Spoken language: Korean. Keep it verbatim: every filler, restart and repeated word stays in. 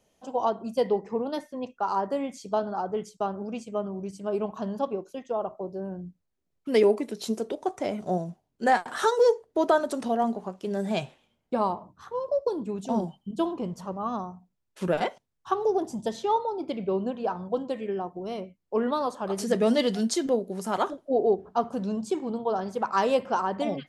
가지고 아 이제 너 결혼했으니까 아들 집안은 아들 집안, 우리 집안은 우리 집안 이런 간섭이 없을 줄 알았거든. 근데 여기도 진짜 똑같아. 어. 근데 한국보다는 좀 덜한 것 같기는 해. 야, 한국은 요즘 어. 완전 괜찮아. 그래? 한국은 진짜 시어머니들이 며느리 안 건드리려고 해. 얼마나 아, 진짜 잘해주는지. 며느리 눈치 보고 살아? 오, 오. 아, 그 눈치 보는 건 아니지만 아예 그 아들네 어.